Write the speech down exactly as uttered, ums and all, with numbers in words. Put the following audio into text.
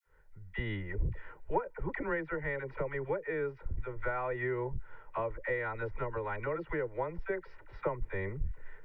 B. What? Who can raise their hand and tell me what is the value of A on this number line? Notice we have one sixth something.